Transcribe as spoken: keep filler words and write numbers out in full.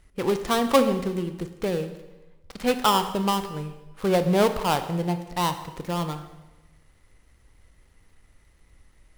It was time for him to leave the stage, to take off the motley, for he had no part in the next act of the drama.